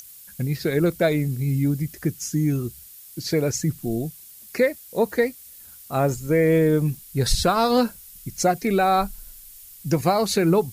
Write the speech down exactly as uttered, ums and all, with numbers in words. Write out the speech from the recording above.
אני שואל אותה אם היא יהודית קציר של הסיפור. כן, אוקיי. אז uh, ישר הצעתי לה דבר שלא